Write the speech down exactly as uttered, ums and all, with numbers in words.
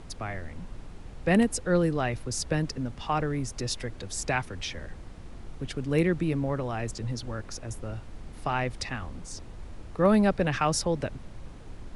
inspiring. Bennett's early life was spent in the potteries district of Staffordshire, which would later be immortalized in his works as the Five Towns. Growing up in a household that